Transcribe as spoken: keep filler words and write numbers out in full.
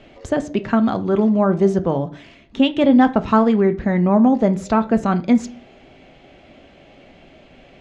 helps us become a little more visible. Can't get enough of Hollyweird Paranormal? Then stalk us on Instagram.